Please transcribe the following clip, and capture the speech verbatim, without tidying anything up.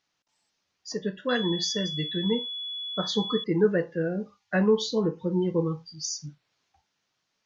Cette toile ne cesse d'étonner par son côté novateur annonçant le premier romantisme.